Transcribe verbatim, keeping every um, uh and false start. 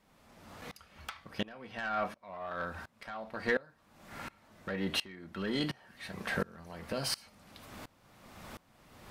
Okay, now we have our caliper here ready to bleed. I'm going to turn it like this.